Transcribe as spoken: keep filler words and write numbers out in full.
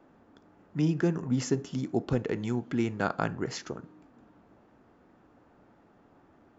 Meagan recently opened A New Plain Naan Restaurant